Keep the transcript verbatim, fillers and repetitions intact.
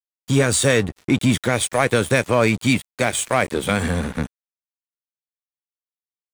He has said it is gastritis, therefore it is gastritis.